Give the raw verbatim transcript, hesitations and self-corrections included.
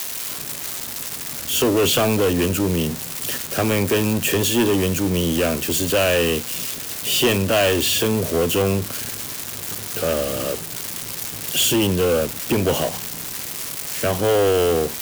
受过伤的原住民，他们跟全世界的原住民一样，就是在现代生活中，呃，适应的并不好，然后